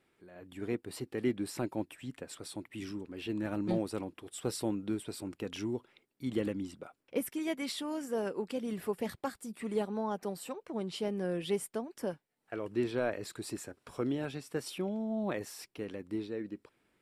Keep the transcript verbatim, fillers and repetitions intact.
La durée peut s'étaler de cinquante-huit à soixante-huit jours, mais généralement mmh. aux alentours de soixante-deux à soixante-quatre jours, il y a la misbah. Est-ce qu'il y a des choses auxquelles il faut faire particulièrement attention pour une chienne gestante ? Alors déjà, est-ce que c'est sa première gestation ? Est-ce qu'elle a déjà eu des